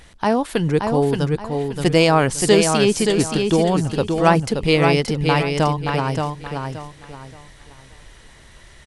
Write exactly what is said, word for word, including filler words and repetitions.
I often recall often them, recall for they are associated, they are associated with the dawn of a brighter period in night dark life.